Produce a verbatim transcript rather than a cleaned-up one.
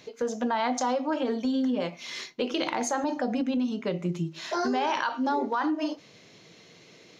Breakfast बनाया चाहे वो हेल्दी ही है, लेकिन ऐसा मैं कभी भी नहीं करती थी। मैं अपना वन वीक